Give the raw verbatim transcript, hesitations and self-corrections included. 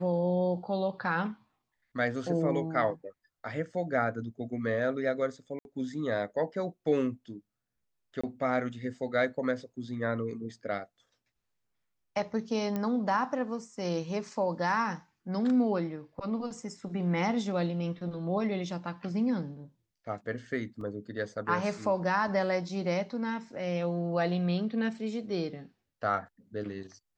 Vou colocar Mas você falou, calma, o. a refogada do cogumelo e agora você falou cozinhar. Qual que é o ponto que eu paro de refogar e começo a cozinhar no, no extrato? É porque não dá para você refogar num molho. Quando você submerge o alimento no molho, ele já está cozinhando. Tá, perfeito, mas eu queria saber A assim. refogada, ela é direto na, é, o alimento na frigideira. Tá, beleza.